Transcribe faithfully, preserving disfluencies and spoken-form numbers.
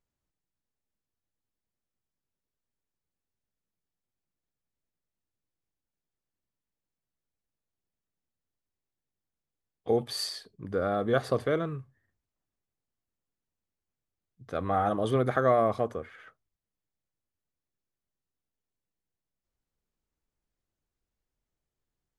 اوبس، ده بيحصل فعلا؟ طب ما انا ما اظن دي حاجة خطر.